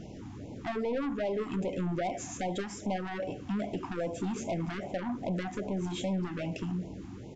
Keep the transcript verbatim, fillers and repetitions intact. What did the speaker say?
A lower value in the index suggests smaller inequalities and therefore a better position in the ranking.